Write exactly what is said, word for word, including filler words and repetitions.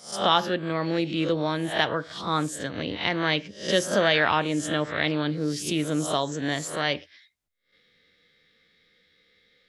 spots would normally be the ones that were constantly. And, like, just to let your audience know, for anyone who sees themselves in this, like,